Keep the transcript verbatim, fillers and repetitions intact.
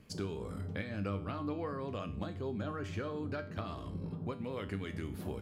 store and around the world on Mike O'Mara Show dot com. What more can we do for you?